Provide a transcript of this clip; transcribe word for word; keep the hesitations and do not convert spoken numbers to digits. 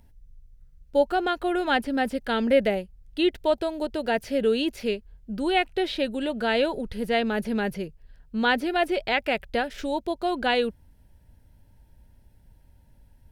পোকামাকড়ও মাঝে মাঝে কামড়ে দেয়, কীটপতঙ্গ তো গাছে রয়েইছে, দু একটা সেগুলো গায়েও উঠে যায় মাঝে মাঝে, মাঝে মাঝে এক একটা শুঁয়োপোকাও গায়ে উঠে যায়।